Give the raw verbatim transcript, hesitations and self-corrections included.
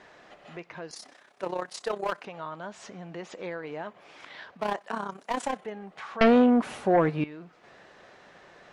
because the Lord's still working on us in this area. But um, as I've been praying for you